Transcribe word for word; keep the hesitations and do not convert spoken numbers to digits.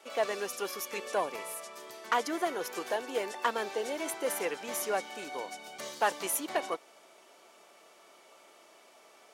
de nuestros suscriptores. Ayúdanos tú también a mantener este servicio activo. Participa con